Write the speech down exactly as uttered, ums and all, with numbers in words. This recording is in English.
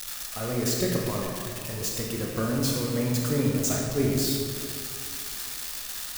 I lay a stick upon it, and the stick either burns or remains green as I please.